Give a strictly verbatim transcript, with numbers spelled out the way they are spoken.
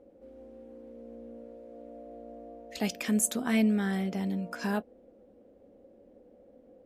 Vielleicht kannst du einmal deinen Körper